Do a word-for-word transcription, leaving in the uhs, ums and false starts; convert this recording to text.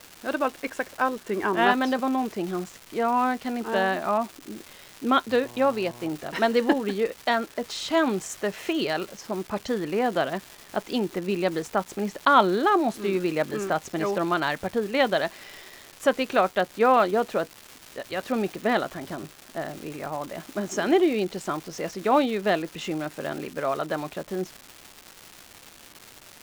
Ja, det var exakt allting annat. Nej, men det var någonting han... Jag kan inte... Mm. Ja. Ma, du, jag vet inte. Men det vore ju en, ett tjänstefel som partiledare att inte vilja bli statsminister. Alla måste ju vilja bli statsminister mm. om man är partiledare. Så att det är klart att jag, jag tror att jag tror mycket väl att han kan eh, vilja ha det. Men sen är det ju intressant att se. Alltså jag är ju väldigt bekymrad för den liberala demokratin